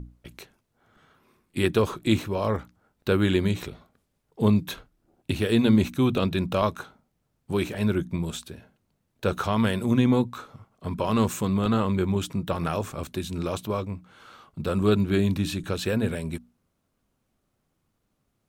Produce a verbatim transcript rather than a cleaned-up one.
Jedoch ich war der Willi Michel. Und ich erinnere mich gut an den Tag, wo ich einrücken musste. Da kam ein Unimog am Bahnhof von Murnau und wir mussten dann auf, auf diesen Lastwagen und dann wurden wir in diese Kaserne reingebracht.